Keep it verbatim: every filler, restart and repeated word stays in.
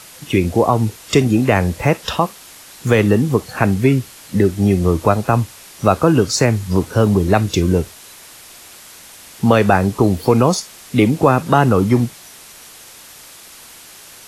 Chuyện của ông trên diễn đàn TED Talk về lĩnh vực hành vi được nhiều người quan tâm và có lượt xem vượt hơn mười lăm triệu lượt. Mời bạn cùng Phonos điểm qua ba nội dung